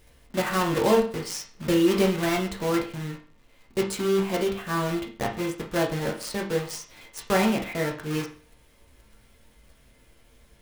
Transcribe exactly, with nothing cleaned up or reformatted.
The hound Orpheus bayed and ran toward him. The two-headed hound that was the brother of Cerberus sprang at Heracles